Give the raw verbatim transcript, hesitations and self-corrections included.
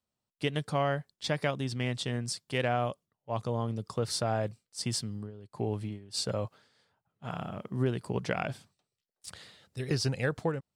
get in a car, check out these mansions, get out, walk along the cliffside, see some really cool views. So uh, really cool drive. There is an airport